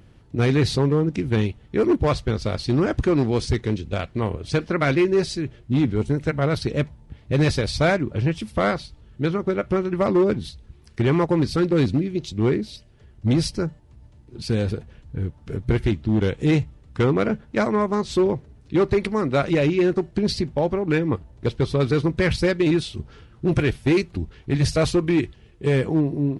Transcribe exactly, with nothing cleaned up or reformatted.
na eleição do ano que vem. Eu não posso pensar assim, não é porque eu não vou ser candidato, não. Eu sempre trabalhei nesse nível, eu tenho que trabalhar assim. É, é necessário, a gente faz. Mesma coisa da planta de valores. Criamos uma comissão em dois mil e vinte e dois, mista, Prefeitura e Câmara, e ela não avançou. E eu tenho que mandar. E aí entra o principal problema, que as pessoas às vezes não percebem isso. Um prefeito, ele está sob é, um, um,